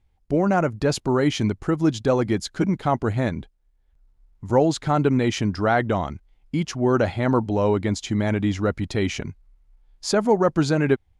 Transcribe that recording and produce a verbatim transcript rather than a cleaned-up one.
Born out of desperation the privileged delegates couldn't comprehend. Vroll's condemnation dragged on, each word a hammer blow against humanity's reputation. Several representatives